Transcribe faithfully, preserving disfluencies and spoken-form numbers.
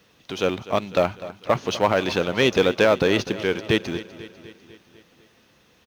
anda rahvusvahelisele meediale teada Eesti prioriteetide